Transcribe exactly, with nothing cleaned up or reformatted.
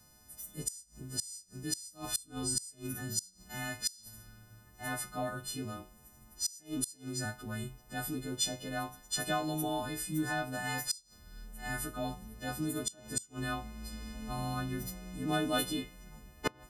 It's, this, this stuff smells the same as at Africa or Kilo. Same, same exact way. Definitely go check it out. Check out Lamar if you have the axe. Africa. Definitely go check this one out. Uh, you, you might like it.